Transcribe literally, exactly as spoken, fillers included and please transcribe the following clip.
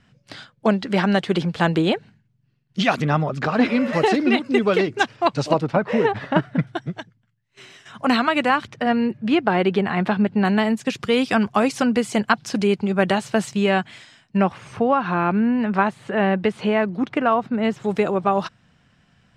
Und wir haben natürlich einen Plan B. Ja, den haben wir uns gerade eben vor zehn Minuten überlegt. Genau. Das war total cool. Und da haben wir gedacht, ähm, wir beide gehen einfach miteinander ins Gespräch, um euch so ein bisschen abzudaten über das, was wir noch vorhaben, was äh, bisher gut gelaufen ist, wo wir aber auch